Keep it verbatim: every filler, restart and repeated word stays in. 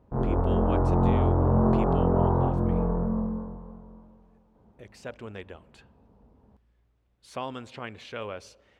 people what to do, people won't love me. Except when they don't. Solomon's trying to show us